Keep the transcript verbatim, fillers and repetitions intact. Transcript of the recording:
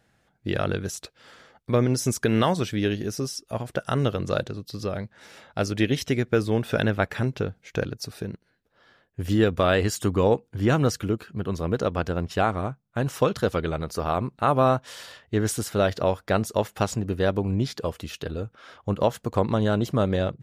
wie ihr alle wisst. Aber mindestens genauso schwierig ist es auch auf der anderen Seite sozusagen. Also die richtige Person für eine vakante Stelle zu finden. Wir bei His to Go, wir haben das Glück, mit unserer Mitarbeiterin Chiara einen Volltreffer gelandet zu haben. Aber ihr wisst es vielleicht auch, ganz oft passen die Bewerbungen nicht auf die Stelle. Und oft bekommt man ja nicht mal mehr